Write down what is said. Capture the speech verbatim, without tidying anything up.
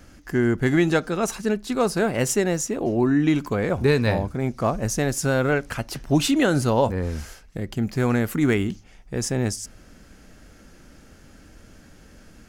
그 백유민 작가가 사진을 찍어서요 에스엔에스에 올릴 거예요. 네네. 어, 그러니까 에스엔에스를 같이 보시면서 네. 예, 김태훈의 프리웨이 에스엔에스